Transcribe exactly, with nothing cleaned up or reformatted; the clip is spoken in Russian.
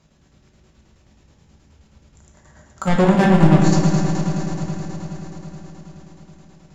Корона минус.